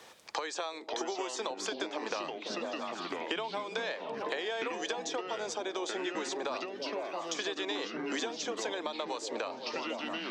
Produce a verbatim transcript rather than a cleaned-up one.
더 이상 두고 볼 수는 없을 듯합니다. 이런 가운데 에이아이로 위장 취업하는 사례도 생기고 있습니다. 취재진이 위장 취업생을 만나보았습니다.